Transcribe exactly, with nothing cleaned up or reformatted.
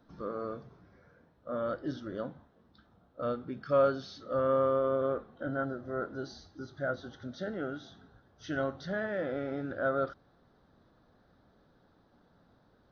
uh, uh, Israel, uh, because uh, and then the ver this this passage continues, Shinotein erech